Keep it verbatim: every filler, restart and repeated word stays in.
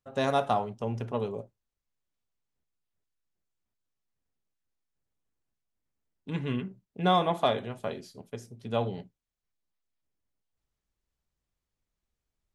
terra natal, então não tem problema. Uhum. Não, não faz, não faz, não faz sentido algum.